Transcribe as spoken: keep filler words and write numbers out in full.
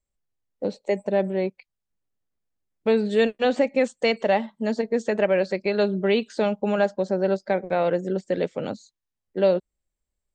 Los tetra brick. Pues yo no sé qué es tetra, no sé qué es tetra, pero sé que los bricks son como las cosas de los cargadores de los teléfonos. Los